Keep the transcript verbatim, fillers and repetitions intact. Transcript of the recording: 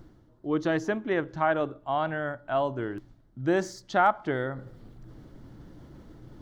which I simply have titled Honor Elders. This chapter